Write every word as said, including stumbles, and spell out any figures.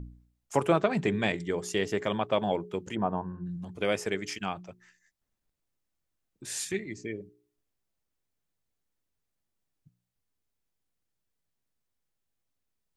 Fortunatamente in meglio, si è, si è calmata molto, prima non, non poteva essere avvicinata. Sì, sì.